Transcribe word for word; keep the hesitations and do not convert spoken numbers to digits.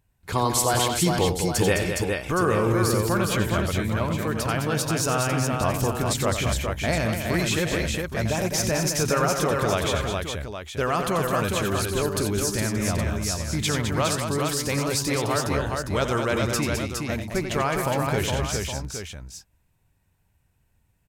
Com slash people today. today. Burrow is a furniture company known for timeless design and thoughtful construction and free shipping, and that extends to their outdoor collection. Their outdoor furniture is built to withstand the elements, featuring rust-proof stainless steel hardware, weather-ready teak, and quick-dry foam cushions.